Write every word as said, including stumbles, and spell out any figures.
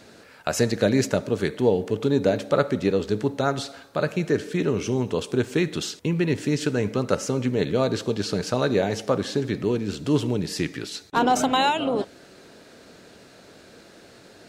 A sindicalista aproveitou a oportunidade para pedir aos deputados para que interfiram junto aos prefeitos em benefício da implantação de melhores condições salariais para os servidores dos municípios. A nossa maior luta